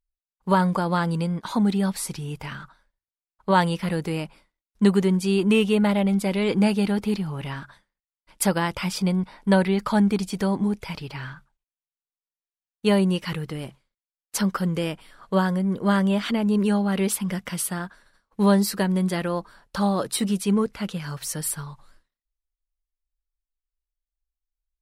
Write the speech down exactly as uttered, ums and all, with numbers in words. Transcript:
왕과 왕위는 허물이 없으리이다. 왕이 가로되 누구든지 네게 말하는 자를 내게로 데려오라. 저가 다시는 너를 건드리지도 못하리라. 여인이 가로되 청컨대 왕은 왕의 하나님 여호와를 생각하사 원수 갚는 자로 더 죽이지 못하게 하옵소서.